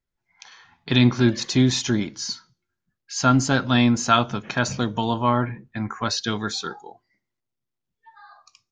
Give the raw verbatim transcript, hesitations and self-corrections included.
It includes two streets: Sunset Lane south of Kessler Boulevard and Questover Circle.